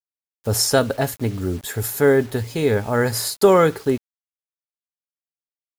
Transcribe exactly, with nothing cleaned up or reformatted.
The sub-ethnic groups referred to here are historically